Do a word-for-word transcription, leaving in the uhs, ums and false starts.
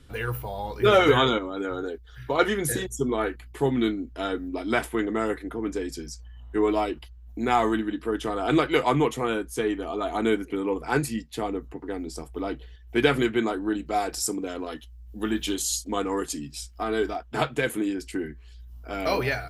their fault. No, I know, I know, I know. But I've even seen some like prominent, um, like left-wing American commentators who are like now really, really pro-China. And like, look, I'm not trying to say that. Like, I know there's been a lot of anti-China propaganda and stuff, but like, they definitely have been like really bad to some of their like religious minorities. I know that that definitely is true. Um, oh yeah,